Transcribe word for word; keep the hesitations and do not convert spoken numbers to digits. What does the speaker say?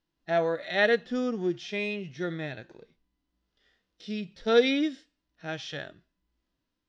our attitude would change dramatically. Ki toiv Hashem.